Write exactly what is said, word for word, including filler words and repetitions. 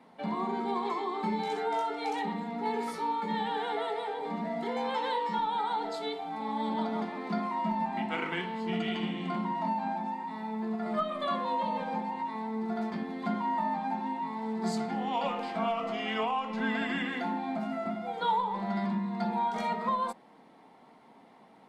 Mi permetti? Sbocciati oggi? No, non è così.